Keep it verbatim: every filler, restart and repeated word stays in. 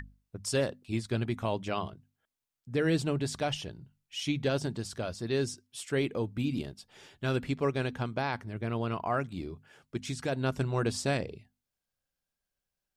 That's it. He's going to be called John. There is no discussion. She doesn't discuss. It is straight obedience. Now, the people are going to come back and they're going to want to argue, but she's got nothing more to say.